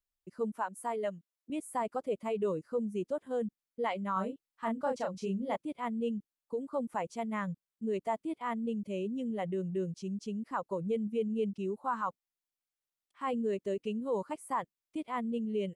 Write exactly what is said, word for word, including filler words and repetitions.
không phạm sai lầm, biết sai có thể thay đổi không gì tốt hơn, lại nói, hắn coi trọng chính là Tiết An Ninh, cũng không phải cha nàng, người ta Tiết An Ninh thế nhưng là đường đường chính chính khảo cổ nhân viên nghiên cứu khoa học. Hai người tới Kính Hồ khách sạn, Tiết An Ninh liền